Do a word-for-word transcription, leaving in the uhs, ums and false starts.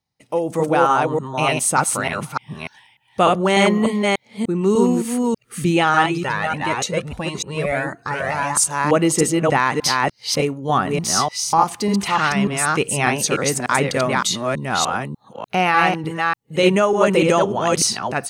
overwhelm and suffering. But when we move beyond that and get to the point where I ask, what is it that they want? Oftentimes the answer is, I don't know. And they know what they don't want. That's